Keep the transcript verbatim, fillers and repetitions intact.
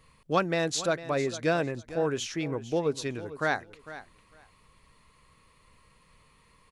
One man stuck by his gun and poured a stream of bullets into the crack.